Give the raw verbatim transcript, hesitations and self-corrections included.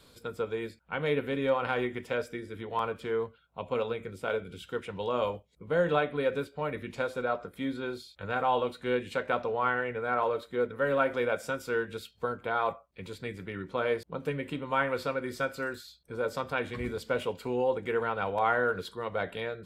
of these. I made a video on how you could test these if you wanted to. I'll put a link inside of the description below. Very likely at this point, if you tested out the fuses and that all looks good, you checked out the wiring and that all looks good, very likely that sensor just burnt out. It just needs to be replaced. One thing to keep in mind with some of these sensors is that sometimes you need a special tool to get around that wire and to screw them back in.